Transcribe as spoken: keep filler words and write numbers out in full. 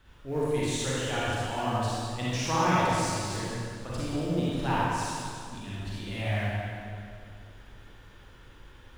Orpheus stretched out his arms and tried to seize her, but he only clasped the empty air.